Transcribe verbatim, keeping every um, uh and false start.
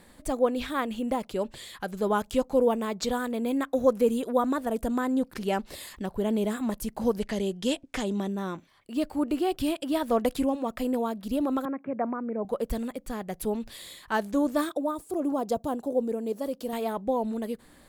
tagwo ni Han Hindakyo thutha wakio kurwa na njira nene na uhuthiri wa matharaita ma nuclear na kwiranira matikuhuthika ringi kaimana. Gikundi giki giathondekirwo mwaka-ini wa ngiri ĩmwe magana kenda ma mĩrongo ĩtano na ĩtandatũ thutha wa bũrũri wa Japan kugumirwo ni tharĩkĩra ya bomu na